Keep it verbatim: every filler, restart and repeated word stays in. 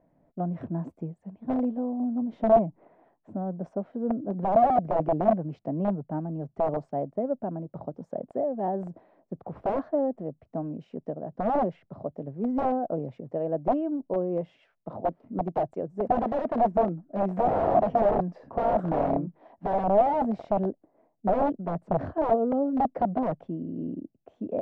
לא נכנסתי, זה נראה לי לא, לא משנה. זאת אומרת, בסוף זה, הדברים מתגלגלים ומשתנים, ופעם אני יותר עושה את זה, ופעם אני פחות עושה את זה, ואז זו תקופה אחרת, ופתאום יש יותר תיאטרון, יש פחות טלוויזיה, או יש יותר ילדים, או יש פחות מדיטציות. זה מדברת על איזון, איזון, כל החיים. והרעיון הזה של לא בעצמך, או לא להיקבע, כי, כי